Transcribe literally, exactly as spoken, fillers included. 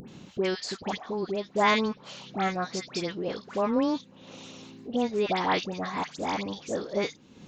really super cool with them, and also to the real for me. You can see that I do not have that, so it